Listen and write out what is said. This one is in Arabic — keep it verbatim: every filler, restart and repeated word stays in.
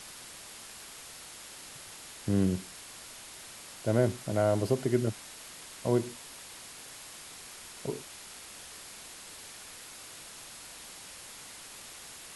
امم. تمام، انا انبسطت جدا. اول.